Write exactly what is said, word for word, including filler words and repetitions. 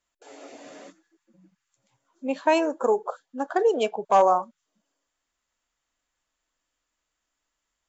Михаил Круг: наколи мне купола.